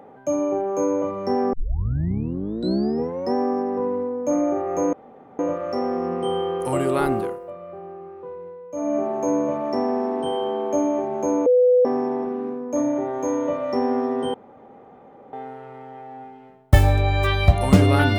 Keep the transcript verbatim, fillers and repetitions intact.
Oleolander. Oleolander.